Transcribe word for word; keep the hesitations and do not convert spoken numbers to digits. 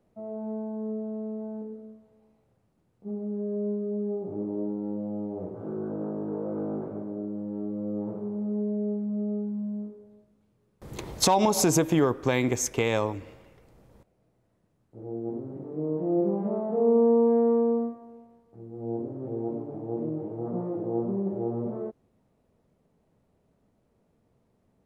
It's almost as if you were playing a scale.